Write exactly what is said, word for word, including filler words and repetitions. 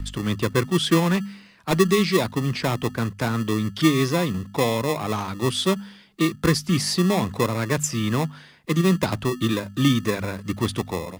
strumenti a percussione. Adedeji ha cominciato cantando in chiesa, in un coro a Lagos, e prestissimo, ancora ragazzino, è diventato il leader di questo coro.